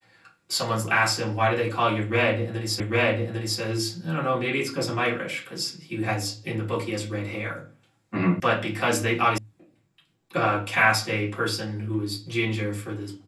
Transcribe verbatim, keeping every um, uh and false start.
Someone's asked him, why do they call you Red? And then he said, Red. And then he says, I don't know, maybe it's because I'm Irish, because he has, in the book, he has red hair. Mm-hmm. But because they obviously uh, cast a person who is ginger for this